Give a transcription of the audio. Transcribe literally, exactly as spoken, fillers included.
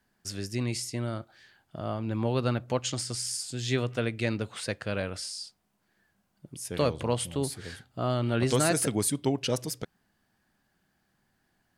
звезди, наистина а, не мога да не почна с живата легенда Хосе Карерас. Сериозно, той е просто... А, нали, а той знаете... се е съгласил, той участва в спектакъл.